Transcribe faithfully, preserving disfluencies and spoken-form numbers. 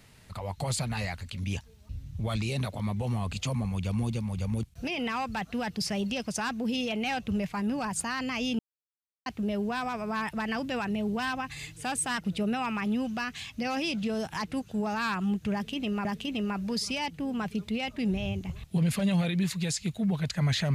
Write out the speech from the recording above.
akawakosa naye akakimbia. Walienda kwa maboma wakichoma moja moja moja moja. Mimi naomba tu atusaidie kwa sababu hii eneo tumefamiwa sana, hii tumeuawa, wanaume wameuawa, sasa kuchomewa manyumba. Leo hii ndio hatukuwa mtu, lakini lakini mabusi yetu, mafitu yetu imeenda. Wamefanya uharibifu kiasi kikubwa katika mashamba.